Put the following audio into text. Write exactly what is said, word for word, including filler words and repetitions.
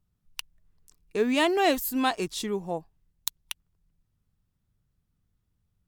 Ewia no a esuma ekyir hɔ.